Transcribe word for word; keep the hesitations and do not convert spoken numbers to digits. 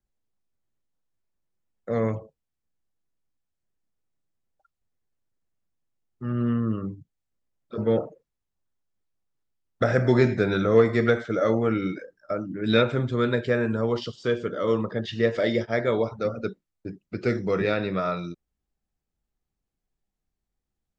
اه. امم. طب هو- بحبه جدا، اللي هو يجيب لك في الاول، اللي انا فهمته منك يعني ان هو الشخصيه في الاول ما كانش ليها في اي حاجه، وواحده واحده بت- بتكبر يعني مع ال...